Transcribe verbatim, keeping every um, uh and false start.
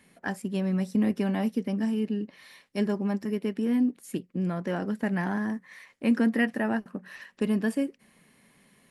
Así que me imagino que una vez que tengas el, el documento que te piden, sí, no te va a costar nada encontrar trabajo. Pero entonces,